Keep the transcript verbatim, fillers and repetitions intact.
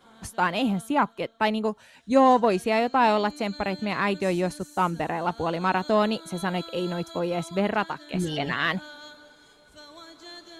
vastaan, eihän siakke, tai niinku, joo, voi siellä jotain olla tsemppareita, että meidän äiti on juossut Tampereella puolimaratoni, se sanoi, että ei noit voi edes verrata keskenään. Niin.